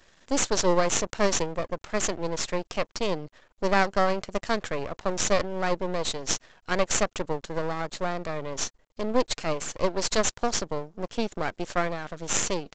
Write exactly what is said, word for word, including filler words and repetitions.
This was always supposing that the present ministry kept in, without going to the country, upon certain labour measures unacceptable to the large landowners, in which case it was just possible Macheath might be thrown out of his seat.